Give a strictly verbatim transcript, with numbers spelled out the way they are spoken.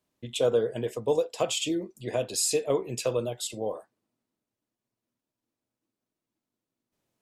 each other, and if a bullet touched you, you had to sit out until the next war.